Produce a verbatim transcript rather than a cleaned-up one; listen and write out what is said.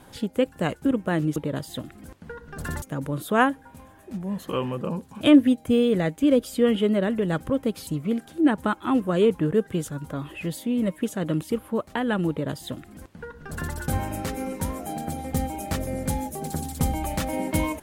architecte à Urbanisme Modération. Bonsoir. Bonsoir, madame. Invité la Direction générale de la protection civile qui n'a pas envoyé de représentant. Je suis Nafis Adam Sirfo à la modération.